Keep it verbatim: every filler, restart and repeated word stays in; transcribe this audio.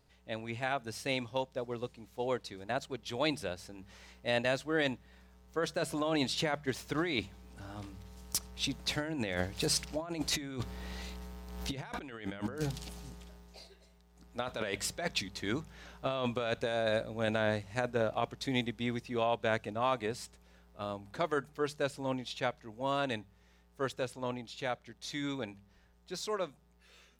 and we have the same hope that we're looking forward to, and that's what joins us. And and as we're in First Thessalonians chapter three, um, she turned there, just wanting to, if you happen to remember, not that I expect you to, um, but uh, when I had the opportunity to be with you all back in August, um, covered First Thessalonians chapter one and First Thessalonians chapter two, and just sort of